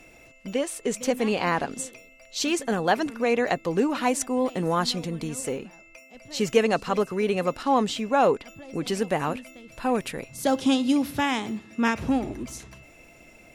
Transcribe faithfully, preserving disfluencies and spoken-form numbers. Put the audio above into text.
This is Tiffany Adams. She's an eleventh grader at Ballou High School in Washington, D C She's giving a public reading of a poem she wrote, which is about poetry. So can you find my poems?